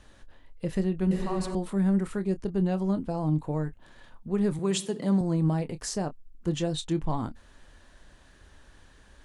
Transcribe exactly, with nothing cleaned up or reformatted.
If it had been possible for him to forget the benevolent Valancourt, would have wished that Emily might accept the just Dupont.